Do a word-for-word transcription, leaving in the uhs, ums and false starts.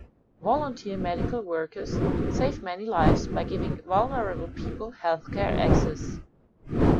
Volunteer medical workers save many lives by giving vulnerable people healthcare access.